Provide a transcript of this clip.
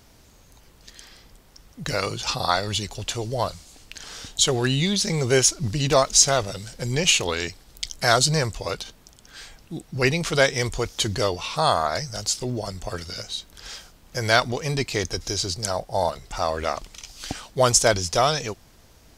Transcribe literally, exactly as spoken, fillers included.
goes high or is equal to one. So we're using this b dot seven initially as an input, waiting for that input to go high. That's the one part of this, and that will indicate that this is now on, powered up. Once that is done, it